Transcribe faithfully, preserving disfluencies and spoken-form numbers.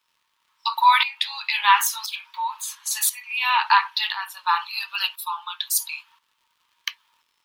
According to Erasso's reports, Cecilia acted as a valuable informer to Spain.